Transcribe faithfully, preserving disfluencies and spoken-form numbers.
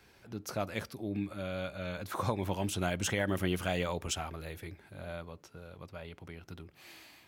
Het gaat echt om uh, uh, het voorkomen van rampscenario's, beschermen van je vrije open samenleving. Uh, wat, uh, wat wij hier proberen te doen.